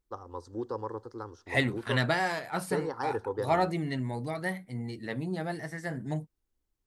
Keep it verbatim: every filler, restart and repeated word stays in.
تطلع مظبوطه، مره تطلع مش حلو. انا مظبوطه. بقى التاني اصلا عارف هو بيعمل ايه. غرضي من الموضوع ده ان لامين يامال اساسا ممكن